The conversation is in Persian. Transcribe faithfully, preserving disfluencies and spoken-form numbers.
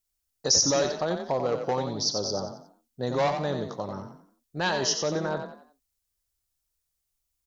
اسلایدهای پاورپوینت میسازم. نگاه نمی کنم. نه اشکالی ند...